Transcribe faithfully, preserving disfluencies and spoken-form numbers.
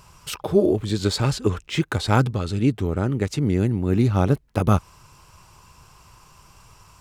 مےٚ اوس خوف ز زٕ ساس أٹھ چہ کساد بازٲری دوران گژھ میٲنۍ مٲلی حالت تباہ۔